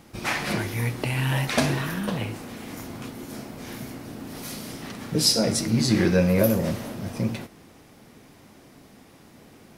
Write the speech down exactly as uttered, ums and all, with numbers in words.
For your dad to hide. This side's easier than the other one, I think.